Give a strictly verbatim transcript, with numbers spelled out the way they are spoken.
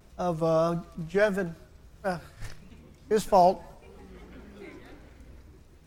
of uh, Jevin, uh, his fault.